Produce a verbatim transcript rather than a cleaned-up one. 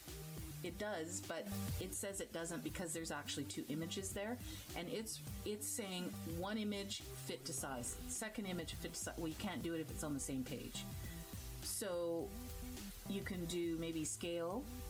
It does, but it says it doesn't because there's actually two images there, and it's it's saying one image fit to size, second image fit to size. Well, you can't do it if it's on the same page. So you can do maybe scale